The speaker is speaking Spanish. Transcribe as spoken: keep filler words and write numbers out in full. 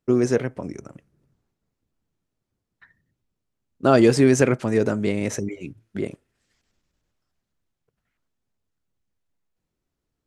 hubiese respondido también. No, yo sí hubiese respondido también ese bien, bien.